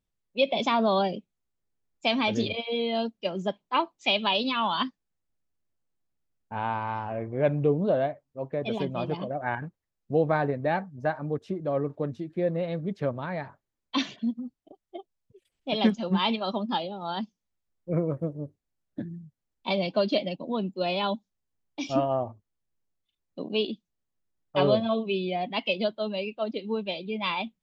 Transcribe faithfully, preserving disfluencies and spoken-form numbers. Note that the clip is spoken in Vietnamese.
Biết tại sao rồi. Xem hai Tại chị vì ấy ờ, kiểu giật tóc xé váy nhau à? à gần đúng rồi đấy. Ok, Thế tớ là sẽ nói gì cho nào? cậu đáp án. Vô va liền đáp, dạ một chị đòi lột quần chị kia nên em cứ chờ mãi ạ. Thế là chờ mãi nhưng mà không thấy rồi. Em thấy câu chuyện này cũng buồn cười không? ờ Thú vị. Cảm ơn ừ ông vì ờ, đã kể cho tôi mấy cái câu chuyện vui vẻ như này.